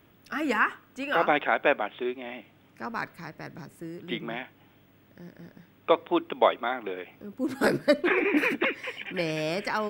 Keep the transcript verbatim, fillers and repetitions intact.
อ้ยะจริงเหรอเก้าบาทขายแปดบาทซื้อไงเก้าบาทขายแปดบาทซื้อจริงไหมก็พูดบ่อยมากเลยพูดบ่อยมากแหมจะเอา